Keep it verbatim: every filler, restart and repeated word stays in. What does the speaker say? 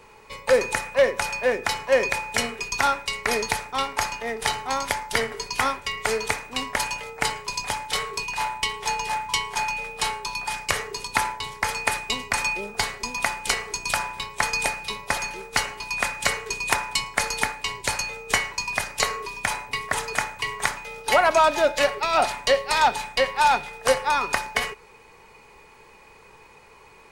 Hey, hey, hey, hey. Ah, hey, ah, hey, ah, hey, ah, hey. What about this? Hey, ah, hey, ah, hey, ah, hey, ah.